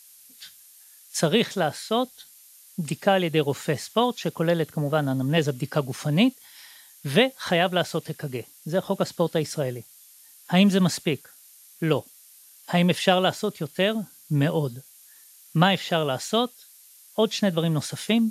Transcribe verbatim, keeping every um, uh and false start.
צריך לעשות בדיקה על ידי רופא ספורט, שכוללת כמובן אנמנזה, בדיקה גופנית, וחייב לעשות אק"ג. זה חוק הספורט הישראלי. האם זה מספיק? לא. האם אפשר לעשות יותר? מאוד. מה אפשר לעשות? עוד שני דברים נוספים.